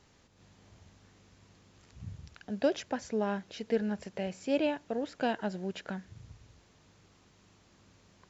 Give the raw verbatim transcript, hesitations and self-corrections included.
дочь посла четырнадцатая серия русская озвучка